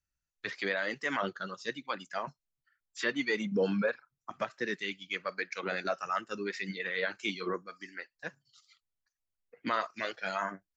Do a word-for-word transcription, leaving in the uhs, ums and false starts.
perché veramente mancano sia di qualità, sia di veri bomber, a parte Retegui che vabbè gioca nell'Atalanta dove segnerei anche io probabilmente, ma manca